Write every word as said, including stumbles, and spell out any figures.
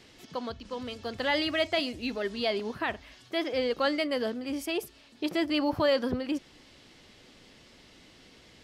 como tipo me encontré la libreta y, y volví a dibujar. Este es el Golden de dos mil dieciséis y este es dibujo de dos mil dieciséis.